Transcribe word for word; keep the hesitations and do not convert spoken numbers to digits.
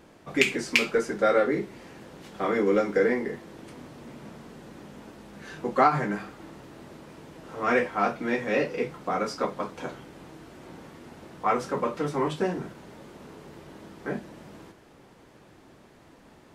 आपकी किस्मत का सितारा भी हम ही बुलंद करेंगे। वो कहा है ना, हमारे हाथ में है एक पारस का पत्थर। पारस का पत्थर समझते हैं ना? है?